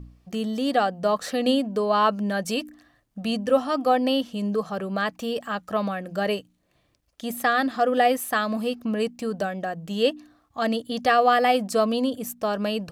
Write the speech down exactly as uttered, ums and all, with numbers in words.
दिल्ली र दक्षिणी दोआबनजिक विद्रोह गर्ने हिन्दुहरूमाथि आक्रमण गरे, किसानहरूलाई सामूहिक मृत्युदण्ड दिए अनि इटावालाई जमिनी स्तरमै